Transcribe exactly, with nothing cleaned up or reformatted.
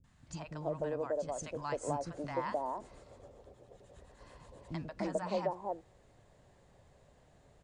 take a little bit of artistic license with that. And because I have